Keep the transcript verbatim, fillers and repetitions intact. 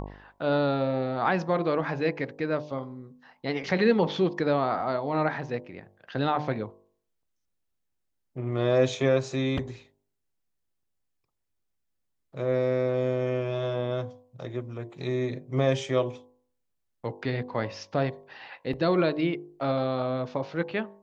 آه عايز برضه اروح اذاكر كده، ف يعني خليني مبسوط كده و- وانا رايح اذاكر، يعني خليني اعرف اجاوب. ماشي يا سيدي. آه، اجيب لك ايه؟ ماشي يلا. اوكي كويس. طيب الدولة دي آه في افريقيا؟